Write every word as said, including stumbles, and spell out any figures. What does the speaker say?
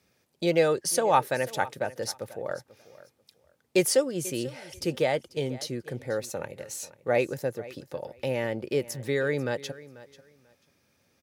You know, so often I've talked about this before. It's so easy to get into comparisonitis, right, with other people. And it's very much